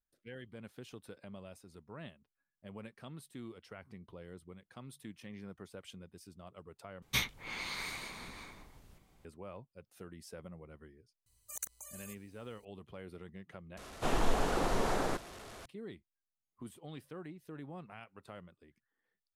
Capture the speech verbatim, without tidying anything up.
very beneficial to M L S as a brand. And when it comes to attracting players, when it comes to changing the perception that this is not a retirement as well at thirty-seven or whatever he is, and any of these other older players that are going to come next. Kiri, who's only thirty, thirty-one, at retirement league.